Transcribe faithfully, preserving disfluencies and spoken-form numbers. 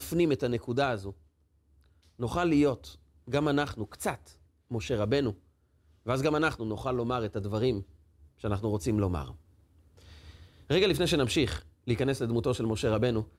נפנים את הנקודה הזו, נוכל להיות, גם אנחנו, קצת, משה רבנו, ואז גם אנחנו נוכל לומר את הדברים שאנחנו רוצים לומר. רגע לפני שנמשיך להיכנס לדמותו של משה רבנו,